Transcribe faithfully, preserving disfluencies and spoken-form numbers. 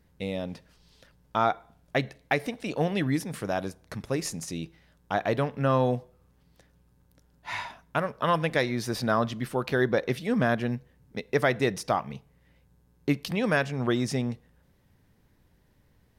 And uh, I I think the only reason for that is complacency. I, I don't know. I don't I don't think I used this analogy before, Carrie, but if you imagine, if I did, stop me. It, can you imagine raising